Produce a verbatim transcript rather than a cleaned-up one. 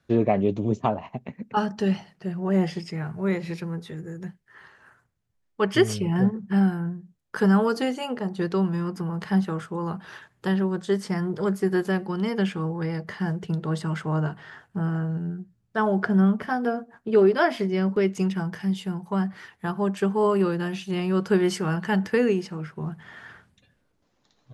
就是感觉读不下来。啊，对对，我也是这样，我也是这么觉得的。我之前，嗯，对，嗯，可能我最近感觉都没有怎么看小说了，但是我之前我记得在国内的时候，我也看挺多小说的，嗯，但我可能看的有一段时间会经常看玄幻，然后之后有一段时间又特别喜欢看推理小说，